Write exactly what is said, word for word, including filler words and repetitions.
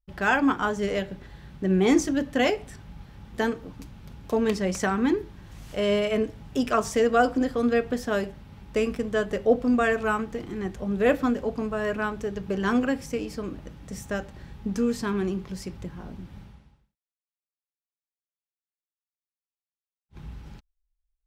elkaar, maar als je er de mensen betrekt, dan komen zij samen. Uh, en ik als stedenbouwkundige ontwerper zou ik denken dat de openbare ruimte en het ontwerp van de openbare ruimte het belangrijkste is om de stad duurzaam en inclusief te houden.